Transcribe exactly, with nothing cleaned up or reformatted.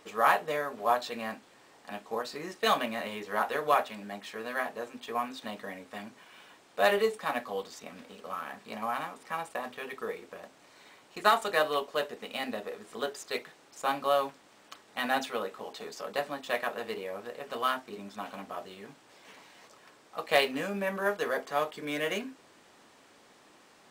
He's right there watching it, and of course he's filming it. He's right there watching to make sure the rat doesn't chew on the snake or anything. But it is kind of cool to see him eat live, you know, and I was kind of sad to a degree. But he's also got a little clip at the end of it with lipstick sun glow, and that's really cool too. So definitely check out the video if the, if the live feeding's not going to bother you. Okay, new member of the reptile community.